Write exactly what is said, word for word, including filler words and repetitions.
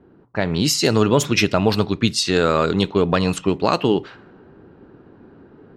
комиссия, но в любом случае там можно купить некую абонентскую плату.